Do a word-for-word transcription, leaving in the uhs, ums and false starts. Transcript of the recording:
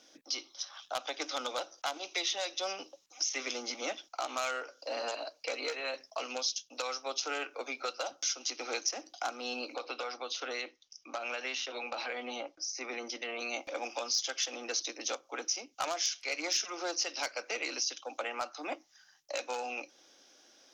জি, আপনাকে ধন্যবাদ। আমি পেশায় একজন সিভিল ইঞ্জিনিয়ার। আমার ক্যারিয়ারে অলমোস্ট দশ বছরের অভিজ্ঞতা সঞ্চিত হয়েছে। আমি গত দশ বছরে বাংলাদেশ এবং বাহরাইনে সিভিল ইঞ্জিনিয়ারিং এ এবং কনস্ট্রাকশন ইন্ডাস্ট্রিতে জব করেছি। আমার ক্যারিয়ার শুরু হয়েছে ঢাকাতে রিয়েল এস্টেট কোম্পানির মাধ্যমে এবং